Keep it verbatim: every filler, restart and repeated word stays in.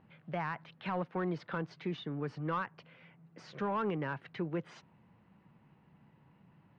that California's Constitution was not strong enough to withstand